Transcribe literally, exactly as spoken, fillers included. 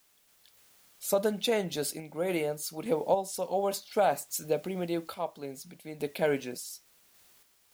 Sudden changes in gradients would have also overstressed the primitive couplings between the carriages.